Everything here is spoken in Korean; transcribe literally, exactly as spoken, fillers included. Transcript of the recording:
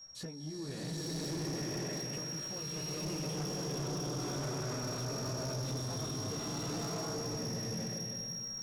생 이후에